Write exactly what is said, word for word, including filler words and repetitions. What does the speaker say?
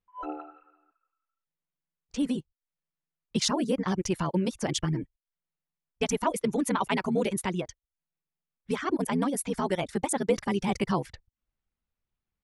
T V. Ich schaue jeden Abend T V, um mich zu entspannen. Der T V ist im Wohnzimmer auf einer Kommode installiert. Wir haben uns ein neues T V-Gerät für bessere Bildqualität gekauft.